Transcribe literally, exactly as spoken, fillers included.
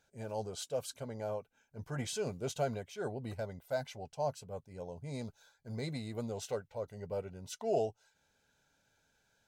and all this stuff's coming out. And pretty soon, this time next year, we'll be having factual talks about the Elohim, and maybe even they'll start talking about it in school.